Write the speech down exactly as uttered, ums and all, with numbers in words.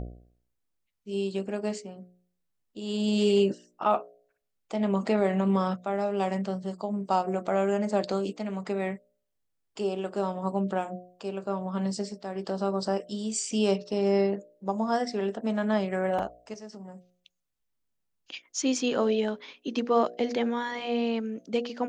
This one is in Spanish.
Sí, yo creo que sí. Y ah, tenemos que ver nomás para hablar entonces con Pablo para organizar todo y tenemos que ver qué es lo que vamos a comprar, qué es lo que vamos a necesitar y todas esas cosas. Y si es que vamos a decirle también a Nair, ¿verdad? Que se sume. Sí, sí, obvio. Y tipo, el tema de, de que